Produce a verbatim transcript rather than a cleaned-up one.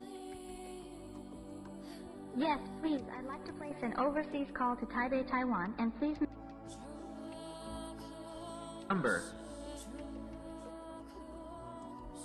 Yes, please. I'd like to place an overseas call to Taipei, Taiwan, and please... Number.